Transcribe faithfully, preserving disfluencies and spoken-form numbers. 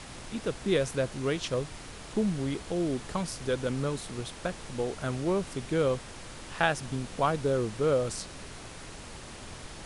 It appears that Rachel, whom we all consider the most respectable and worthy girl, has been quite the reverse.